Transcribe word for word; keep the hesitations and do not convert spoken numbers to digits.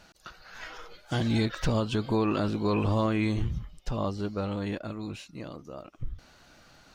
من یک تاج گل از گل های تازه برای عروس نیاز دارم.